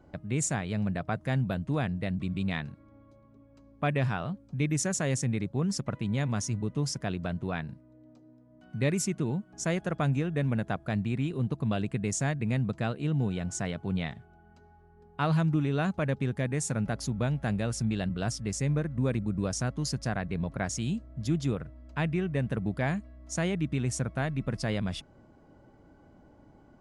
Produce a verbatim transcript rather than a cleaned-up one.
desa yang mendapatkan bantuan dan bimbingan. Padahal, di desa saya sendiri pun sepertinya masih butuh sekali bantuan. Dari situ, saya terpanggil dan menetapkan diri untuk kembali ke desa dengan bekal ilmu yang saya punya. Alhamdulillah pada Pilkades serentak Subang tanggal sembilan belas Desember dua ribu dua puluh satu secara demokrasi, jujur, adil dan terbuka, saya dipilih serta dipercaya masyarakat.